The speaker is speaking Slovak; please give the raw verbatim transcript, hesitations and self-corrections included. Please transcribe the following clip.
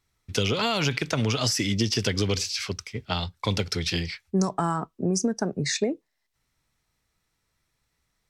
že, á, že keď tam už asi idete, tak zoberte tie fotky a kontaktujte ich. No a my sme tam išli